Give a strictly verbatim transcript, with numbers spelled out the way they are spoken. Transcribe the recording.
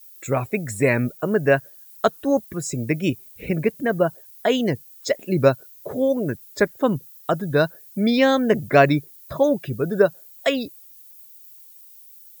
traffic jam ꯑꯃꯗ ꯑꯇꯣꯞꯄꯁꯤꯡꯗꯒꯤ ꯍꯦꯟꯒꯠꯅꯕ ꯑꯩꯅ ꯆꯠꯂꯤꯕ ꯈꯣꯡꯅ ꯆꯠꯐꯝ ꯑꯗꯨꯗ ꯃꯤꯌꯥꯝꯅ ꯒꯥꯔꯤ ꯊꯧꯈꯤꯕꯗꯨꯗ ꯑꯩ